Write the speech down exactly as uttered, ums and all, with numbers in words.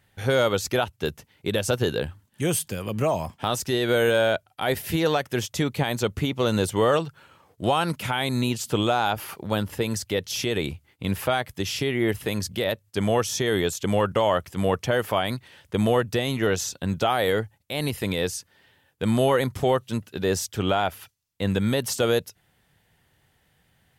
höverskrattet i dessa tider. Just det, vad bra. Han skriver I feel like there's two kinds of people in this world. One kind needs to laugh when things get shitty. In fact, the shittier things get, the more serious, the more dark, the more terrifying, the more dangerous and dire anything is, the more important it is to laugh in the midst of it.